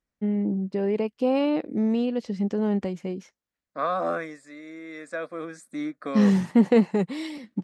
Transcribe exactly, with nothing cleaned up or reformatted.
Mm, yo diré que mil ochocientos noventa y seis. Ay, sí, esa fue justico.